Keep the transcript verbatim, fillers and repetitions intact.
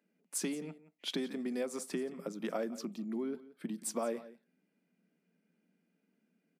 zehn steht im Binärsystem, also die eins und die null für die zwei.